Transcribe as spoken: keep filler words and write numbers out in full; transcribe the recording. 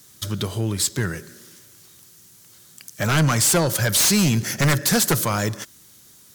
with the Holy Spirit. And I myself have seen and have testified